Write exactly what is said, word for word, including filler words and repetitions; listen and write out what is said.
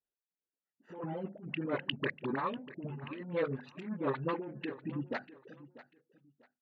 Forma un conjunt arquitectural homogeni a l'estil de la nova objectivitat.